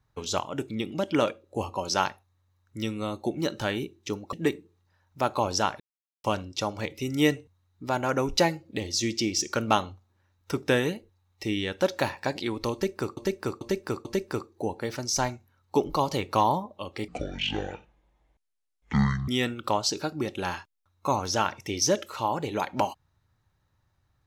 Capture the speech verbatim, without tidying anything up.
hiểu rõ được những bất lợi của cỏ dại, nhưng cũng nhận thấy chúng có định và cỏ dại phần trong hệ thiên nhiên và nó đấu tranh để duy trì sự cân bằng. Thực tế thì tất cả các yếu tố tích cực, tích cực, tích cực, tích cực của cây phân xanh cũng có thể có ở cây cỏ dại. Tuy nhiên có sự khác biệt là cỏ dại thì rất khó để loại bỏ.